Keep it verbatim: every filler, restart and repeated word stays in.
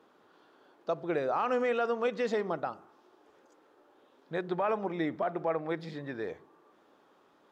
தப்பு கிடையாது. ஆணுமே இல்லாத முயற்சியே செய்ய மாட்டான். நேற்று பாலமுரளி பாட்டு பாட முயற்சி செஞ்சது